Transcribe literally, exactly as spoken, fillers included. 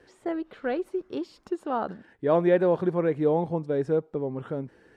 So wie crazy ist das, Mann? Ja, und jeder, der ein bisschen von der Region kommt, weiss etwa, wo wir können